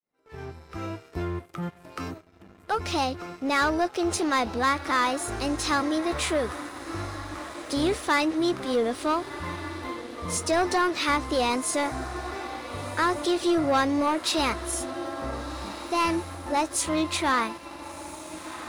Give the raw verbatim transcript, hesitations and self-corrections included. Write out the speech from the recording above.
Okay, now look into my black eyes and tell me the truth. Do you find me beautiful? Still don't have the answer? I'll give you one more chance. Then, let's retry.